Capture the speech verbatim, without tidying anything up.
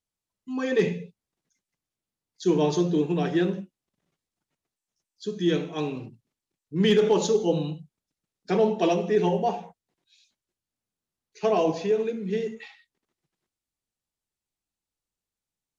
mấy này chủ vàng xuân tuần hôm nay hiến số tiền ăn mi đã bớt số ôm cái ông palang tiền hổ ba thà đầu thiêng lim hi